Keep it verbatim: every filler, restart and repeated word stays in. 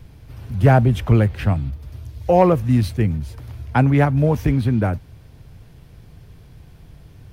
garbage collection, all of these things. And we have more things in that.